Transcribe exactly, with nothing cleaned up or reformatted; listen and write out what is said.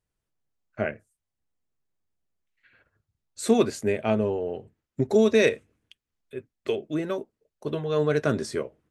はい。そうですね。あの、向こうで、えっと、上の子供が生まれたんですよ。